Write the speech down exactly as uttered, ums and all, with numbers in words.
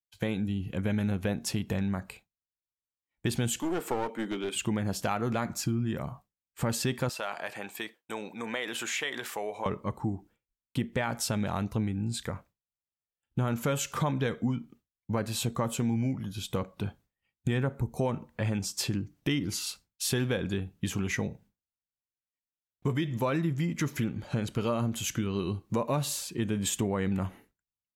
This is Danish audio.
vanlige af hvad man er vant til i Danmark. Hvis man skulle have forebygget det, skulle man have startet langt tidligere, for at sikre sig, at han fik nogle normale sociale forhold og kunne gebærde sig med andre mennesker. Når han først kom derud, var det så godt som umuligt at stoppe det, netop på grund af hans til dels selvvalgte isolation. Hvorvidt voldelig videofilm havde inspireret ham til skyderiet, var også et af de store emner.